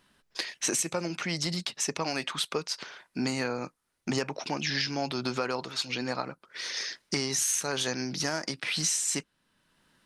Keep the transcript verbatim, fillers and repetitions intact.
C'est c'est pas non plus idyllique, c'est pas on est tous potes, mais euh, mais il y a beaucoup moins de jugement de, de valeur de façon générale. Et ça j'aime bien. Et puis c'est